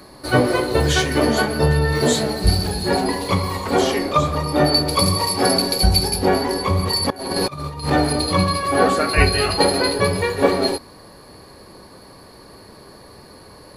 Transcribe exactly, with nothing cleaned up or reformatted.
Alışıyoruz. Alışıyoruz. Forza neydi ya?